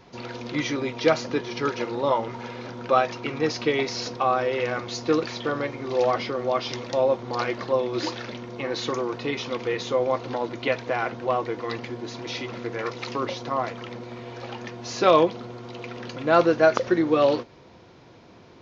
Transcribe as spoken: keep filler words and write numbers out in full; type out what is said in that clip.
usually just the detergent alone. But in this case, I am still experimenting with the washer and washing all of my clothes in a sort of rotational base, so I want them all to get that while they're going through this machine for their first time. So, now that that's pretty well